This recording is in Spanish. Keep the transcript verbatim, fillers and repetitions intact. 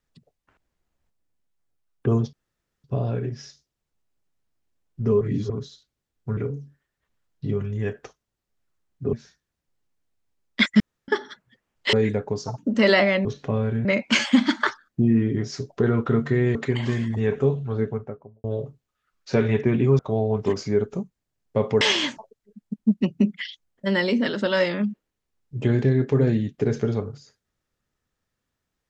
Dos padres, dos hijos, un lobo y un nieto. Dos. Ahí la cosa. Te la gané. Dos padres. Y eso, pero creo que, que el del nieto no se cuenta como, o sea, el nieto y el hijo es como juntos, ¿cierto? Va por, Analízalo, solo dime. yo diría que por ahí tres personas.